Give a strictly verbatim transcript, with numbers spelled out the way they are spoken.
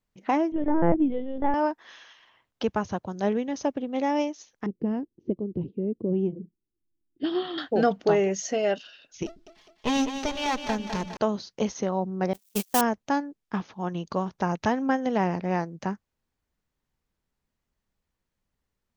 Dejaba de llorar y yo lloraba. ¿Qué pasa? Cuando él vino esa primera vez, acá se contagió de COVID. ¡Ah! No Justo, puede ser. sí. Él tenía tanta tos, ese hombre, y estaba tan afónico, estaba tan mal de la garganta.